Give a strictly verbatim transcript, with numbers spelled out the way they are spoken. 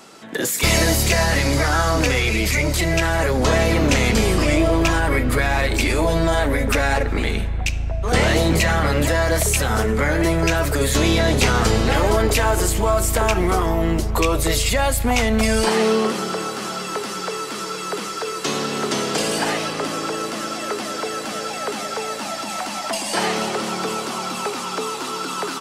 The skin is getting brown, baby. Drink your night away, maybe we will not regret it. You will not regret me. Laying down under the sun, burning love cause we are young. No one tells us what's done wrong, cause it's just me and you.